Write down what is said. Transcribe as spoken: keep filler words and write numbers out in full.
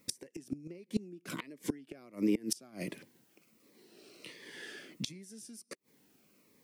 that is making me kind of freak out on the inside. Jesus is